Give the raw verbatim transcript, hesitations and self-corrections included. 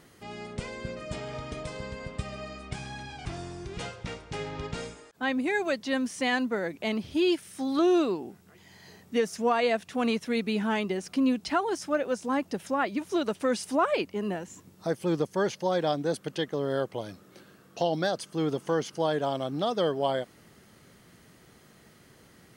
I'm here with Jim Sandberg, and he flew this Y F twenty-three behind us. Can you tell us what it was like to fly? You flew the first flight in this. I flew the first flight on this particular airplane. Paul Metz flew the first flight on another Y F.